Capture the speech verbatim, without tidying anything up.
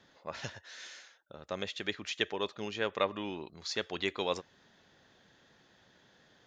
Tam ještě bych určitě podotknul, že opravdu musíme poděkovat za